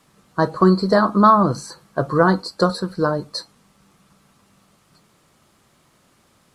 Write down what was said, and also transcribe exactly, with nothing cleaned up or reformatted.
I pointed out Mars, a bright dot of light.